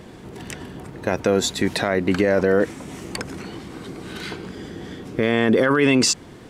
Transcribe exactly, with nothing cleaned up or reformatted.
Got those two tied together. And everything's